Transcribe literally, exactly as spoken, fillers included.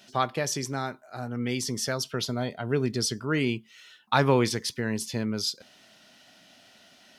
podcast. He's not an amazing salesperson. I, I really disagree. I've always experienced him as